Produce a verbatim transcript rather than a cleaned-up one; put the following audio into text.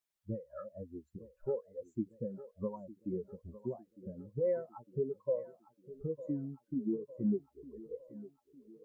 There, as is notorious, he spent the last years of his life, and there I came across persons who were familiar with him.